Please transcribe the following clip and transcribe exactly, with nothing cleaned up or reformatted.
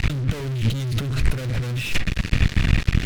cudowny duch prawości.